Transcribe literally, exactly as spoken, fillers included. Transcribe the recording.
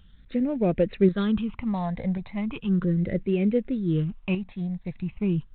General Roberts resigned his command and returned to England at the end of the year eighteen fifty-three.